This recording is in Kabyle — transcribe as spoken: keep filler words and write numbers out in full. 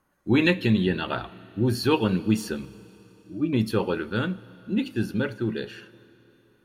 Win akken yenɣa wuzzuɣ n wisem, win ittuɣelben nnig tezmert ulac.